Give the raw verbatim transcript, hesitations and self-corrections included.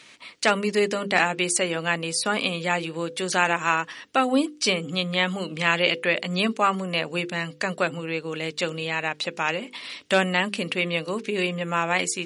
ကျောက်မီးသွေးသုံးဓာတ်အားပေးစက်ရုံကနေစွမ်းအင်ရယူဖို့ကြိုးစားတာဟာပတ်ဝန်းကျင်ညစ်ညမ်းမှုများတဲ့အတွက်အငြင်းပွားမှုနဲ့ဝေဖန်ကန့်ကွက်မှုတွေကိုလည်းကြုံနေရတာဖြစ်ပါတယ်။ဒေါ်နန်းခင်ထွေးမြင့်ကို ဗီအိုအေ မြန်မာပိုင်းအစီ